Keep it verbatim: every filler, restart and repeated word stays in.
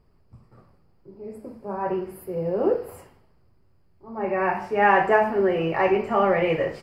Here's the bodysuit. Oh my gosh, yeah, definitely. I can tell already that